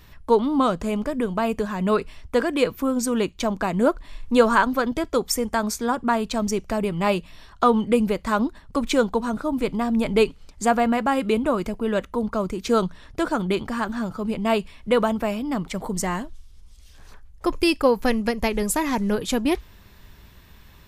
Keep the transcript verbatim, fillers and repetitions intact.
cũng mở thêm các đường bay từ Hà Nội tới các địa phương du lịch trong cả nước. Nhiều hãng vẫn tiếp tục xin tăng slot bay trong dịp cao điểm này. Ông Đinh Việt Thắng, Cục trưởng Cục Hàng không Việt Nam nhận định, giá vé máy bay biến đổi theo quy luật cung cầu thị trường. Tôi khẳng định các hãng hàng không hiện nay đều bán vé nằm trong khung giá. Công ty Cổ phần Vận tải Đường sắt Hà Nội cho biết,